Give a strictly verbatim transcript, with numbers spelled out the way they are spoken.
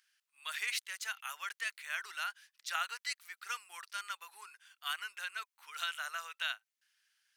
महेश त्याच्या आवडत्या खेळाडूला जागतिक विक्रम मोडताना बघून आनंदानं खुळा झाला होता.